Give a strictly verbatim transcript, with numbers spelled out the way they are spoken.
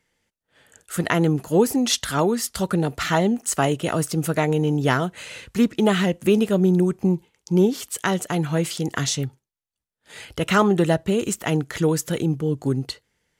Von einem großen Strauß trockener Palmzweige aus dem vergangenen Jahr blieb innerhalb weniger Minuten nichts als ein Häufchen Asche. Der Carmen de la Paix ist ein Kloster im Burgund.